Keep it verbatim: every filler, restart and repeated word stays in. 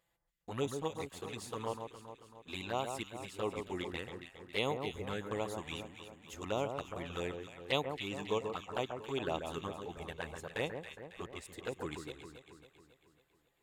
ঊনৈছশ একচল্লিছ চনত লীলা চিটনিছৰ বিপৰীতে তেওঁ অভিনয় কৰা ছবি ঝোলাৰ সাফল্যই তেওঁক এই যুগৰ আটাইতকৈ লাভজনক অভিনেতা হিচাপে প্ৰতিষ্ঠিত কৰিছিল।